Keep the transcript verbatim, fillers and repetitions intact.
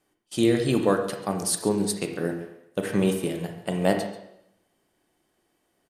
Here he worked on the school newspaper, "The Promethean", and met